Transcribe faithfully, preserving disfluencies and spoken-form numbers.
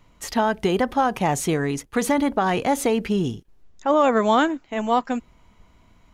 Talk Data podcast series presented by S A P. Hello, everyone, and welcome